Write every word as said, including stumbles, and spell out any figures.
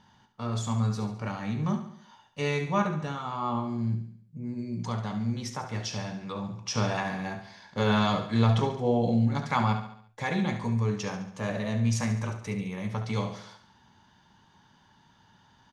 eh, su Amazon Prime e guarda, mm, guarda, mi sta piacendo, cioè eh, la trovo una trama carina e coinvolgente e mi sa intrattenere. Infatti io